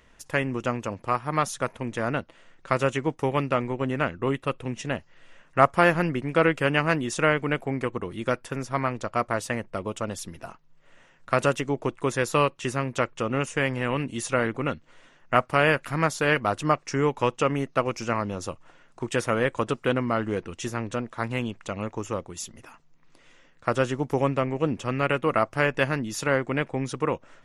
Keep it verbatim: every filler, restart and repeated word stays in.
팔레스타인 무장정파 하마스가 통제하는 가자지구 보건당국은 이날 로이터 통신에 라파의 한 민가를 겨냥한 이스라엘군의 공격으로 이 같은 사망자가 발생했다고 전했습니다. 가자지구 곳곳에서 지상작전을 수행해온 이스라엘군은 라파에 하마스의 마지막 주요 거점이 있다고 주장하면서 국제사회에 거듭되는 만류에도 지상전 강행 입장을 고수하고 있습니다. 가자지구 보건당국은 전날에도 라파에 대한 이스라엘군의 공습으로